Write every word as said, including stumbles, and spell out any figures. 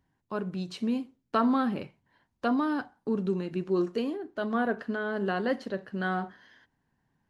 और बीच में तमा है। तमा उर्दू में भी बोलते हैं, तमा रखना, लालच रखना,